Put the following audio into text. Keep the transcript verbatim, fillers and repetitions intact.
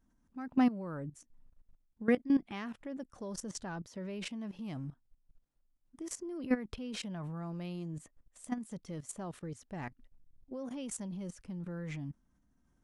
Mark my words, written after the closest observation of him. This new irritation of Romaine's sensitive self-respect will hasten his conversion.